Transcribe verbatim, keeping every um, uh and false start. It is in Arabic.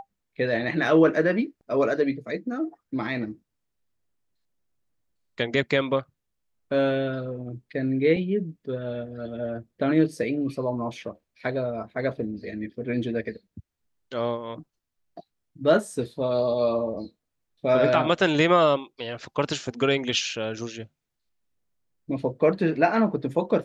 كده يعني احنا اول ادبي اول ادبي دفعتنا معانا. كان جايب كام بقى؟ آه كان جايب آه تمانية وتسعين وسبعة من عشرة، حاجه حاجه في ال- يعني في الرينج ده كده. اه اه. بس ف طب انت عامة فما ليه ما يعني فكرتش في تجارة انجليش آه، جورجيا؟ فكرتش. لا انا كنت بفكر